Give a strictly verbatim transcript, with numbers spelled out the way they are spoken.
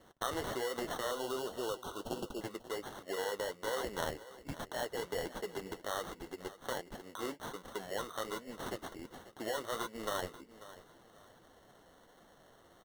On the shore, they saw the little hillock which indicated the places where that very night each packet of eggs had been deposited in the tanks in groups of from one hundred sixty to one hundred ninety.